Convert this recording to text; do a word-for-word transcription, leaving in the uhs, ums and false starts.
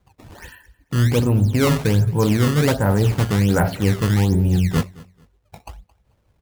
interrumpióse, volviendo la cabeza con graciosos movimientos.